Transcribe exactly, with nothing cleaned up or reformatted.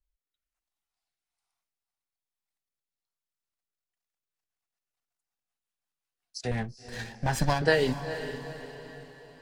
Sì. Ma secondo te il